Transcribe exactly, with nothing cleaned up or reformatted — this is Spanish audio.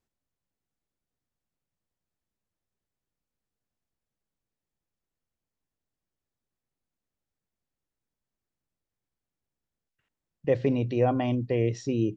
Definitivamente, sí.